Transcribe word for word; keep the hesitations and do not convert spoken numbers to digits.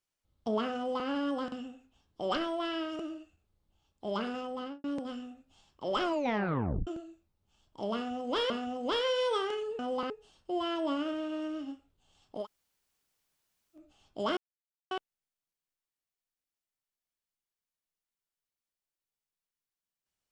La la la, la la, la la la, la la, la la la la la la.